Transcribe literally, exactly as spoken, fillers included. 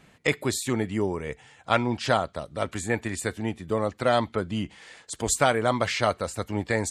È questione di ore, annunciata dal Presidente degli Stati Uniti Donald Trump, di spostare l'ambasciata statunitense